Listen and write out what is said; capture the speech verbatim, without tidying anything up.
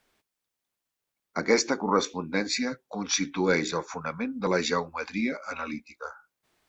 Aquesta correspondència constitueix el fonament de la geometria analítica.